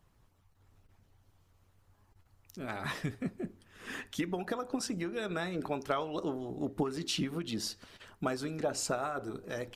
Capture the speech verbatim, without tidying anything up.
Ah, que bom que ela conseguiu, né, encontrar o, o- o positivo disso. Mas o engraçado é